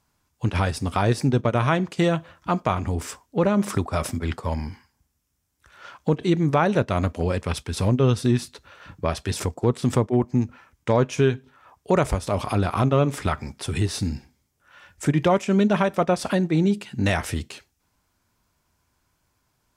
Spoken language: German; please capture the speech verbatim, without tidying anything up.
und heißen Reisende bei der Heimkehr am Bahnhof oder am Flughafen willkommen. Und eben weil der Dannebrog etwas Besonderes ist, war es bis vor kurzem verboten, deutsche oder fast auch alle anderen Flaggen zu hissen. Für die deutsche Minderheit war das ein wenig nervig.